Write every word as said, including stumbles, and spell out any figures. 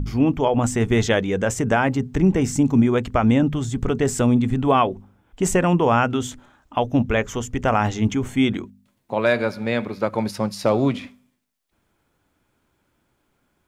junto a uma cervejaria da cidade, trinta e cinco mil equipamentos de proteção individual, que serão doados ao Complexo Hospitalar Gentil Filho. Colegas membros da Comissão de Saúde,